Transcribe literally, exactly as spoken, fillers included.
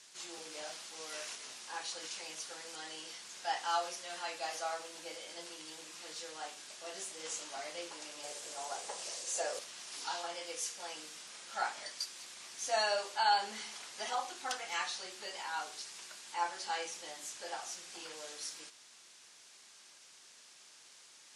Julia for actually transferring money. But I always know how you guys are when you get it in a meeting, because you're like, what is this and why are they doing it and all that kind of thing. So I wanted to explain prior. So um, the health department actually put out advertisements, put out some feelers.